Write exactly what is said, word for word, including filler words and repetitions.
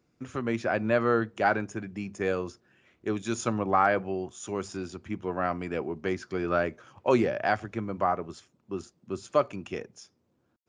information. I never got into the details. It was just some reliable sources of people around me that were basically like, "Oh yeah, Afrika Bambaataa was was was fucking kids."